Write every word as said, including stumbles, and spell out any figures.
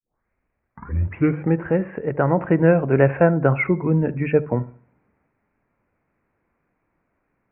Une pièce maîtresse est un entraîneur de la femme d'un shogun du Japon.